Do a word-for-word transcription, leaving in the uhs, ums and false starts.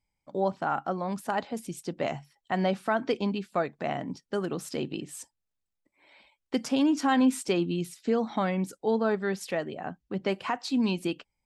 author alongside her sister Beth, and they front the indie folk band, the Little Stevies. The teeny tiny Stevies fill homes all over Australia with their catchy music